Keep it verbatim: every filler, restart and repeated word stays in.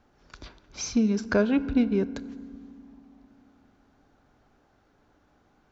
сири скажи привет